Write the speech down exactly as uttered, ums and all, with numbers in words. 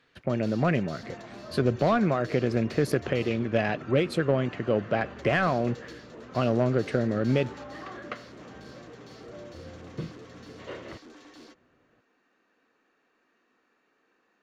point on the money market. So the bond market is anticipating that rates are going to go back down on a longer term or a mid